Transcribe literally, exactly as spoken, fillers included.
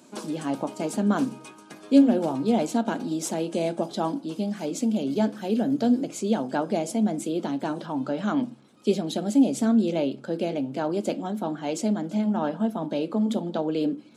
以下國際新聞。英女王伊麗莎白二世嘅國葬已經喺星期一喺倫敦歷史悠久嘅西敏寺大教堂舉行。自從上個星期三以嚟，佢嘅靈柩一直安放喺西敏廳內開放俾公眾悼念，